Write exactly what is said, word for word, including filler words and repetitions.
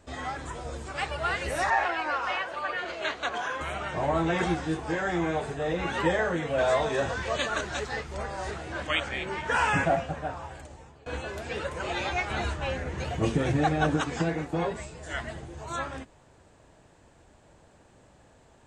Our ladies did very well today. Very well, yes. Okay, hang on for the second, folks.